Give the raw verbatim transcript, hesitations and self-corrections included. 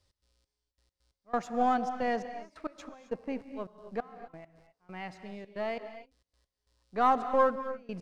Verse one says, "Guess which way the people of God went." I'm asking you today. God's word reads,